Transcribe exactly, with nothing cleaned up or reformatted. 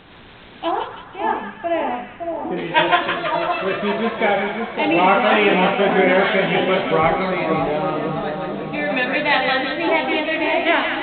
Uh-huh, yeah, put it on. Put it on. If you just got broccoli in the refrigerator, could you put broccoli in? Do you remember that lunch we had the other day? Yeah.